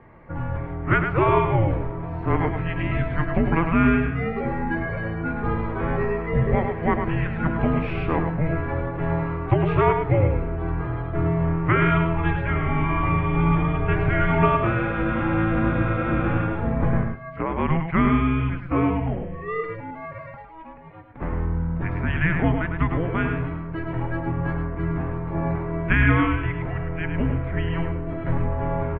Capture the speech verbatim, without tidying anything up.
Les hommes, ça va finir sur ton blason, parfois pire sur ton chapeau, ton chapeau, vers les yeux, t'es sur la mer, ça va au cœur et ça monte, essaye les remèdes de grand-mère, t'es à l'écoute des bons tuyaux.